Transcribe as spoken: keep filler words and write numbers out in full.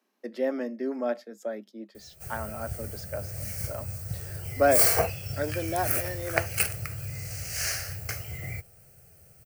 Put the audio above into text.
the gym and do much. It's like you just, I don't know, I feel disgusting. So, but other than that, man, you know.